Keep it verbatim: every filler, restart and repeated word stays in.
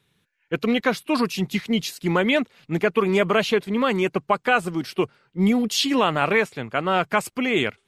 Это, мне кажется, тоже очень технический момент, на который не обращают внимания. Это показывает, что не учила она рестлинг, она косплеер.